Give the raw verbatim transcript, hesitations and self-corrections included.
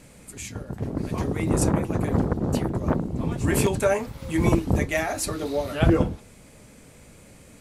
For sure. And the radius, a bit like a teardrop. Refuel time? You mean the gas or the water? Yeah. Fuel.